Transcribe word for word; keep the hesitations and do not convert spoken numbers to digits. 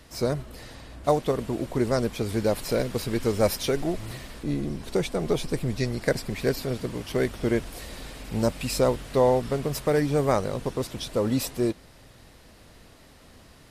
Autor był ukrywany przez wydawcę, bo sobie to zastrzegł i ktoś tam doszedł takim dziennikarskim śledztwem, że to był człowiek, który napisał to będąc sparaliżowany. On po prostu czytał listy.